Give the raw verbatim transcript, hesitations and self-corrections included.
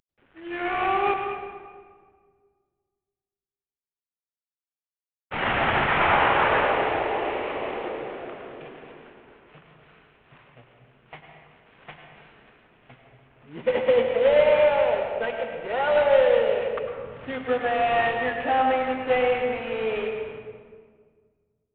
Yeah, psychedelic! Superman, you're coming to save me!